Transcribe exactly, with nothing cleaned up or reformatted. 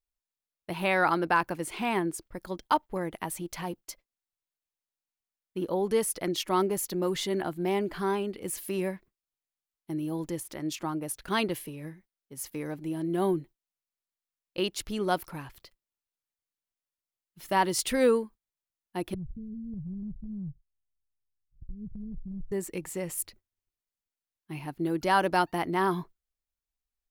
The hair on the back of his hands prickled upward as he typed. The oldest and strongest emotion of mankind is fear, and the oldest and strongest kind of fear is fear of the unknown. H P Lovecraft. If that is true, I can exist. I have no doubt about that now.